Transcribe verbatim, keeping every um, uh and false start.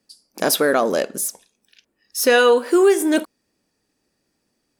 That's where it all lives. So who is Nicole?